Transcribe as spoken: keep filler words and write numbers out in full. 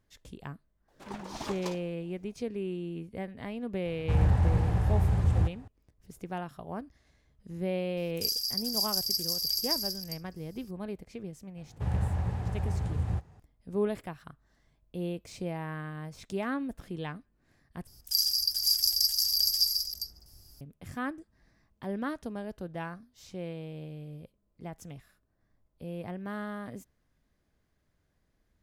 שקיעה, שידיד שלי, היינו בחוף מושבים, פסטיבל האחרון, ואני נורא רציתי לראות את השקיעה, ואז הוא נעמד לידי, והוא אומר לי, תקשיבי, יסמין, יש טקס, יש טקס שקיעה. והוא הולך ככה. כשהשקיעה מתחילה, אחד, על מה את אומרת תודה לעצמך? על מה...